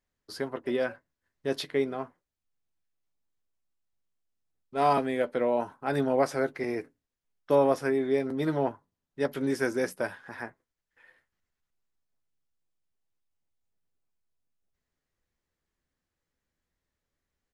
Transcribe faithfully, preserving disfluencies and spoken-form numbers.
opción porque ya, ya chequé y no. No, amiga, pero ánimo, vas a ver que todo va a salir bien. Mínimo, ya aprendiste de esta.